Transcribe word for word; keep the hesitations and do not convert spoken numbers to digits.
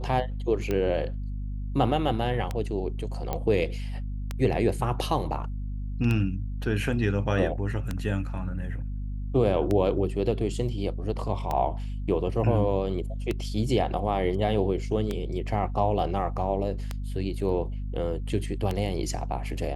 他就是慢慢慢慢，然后就就可能会越来越发胖吧。嗯，对身体的话也不是很健康的那种。对，我我觉得对身体也不是特好。有的时嗯候你再去体检的话，人家又会说你你这儿高了那儿高了，所以就嗯、呃就去锻炼一下吧，是这样。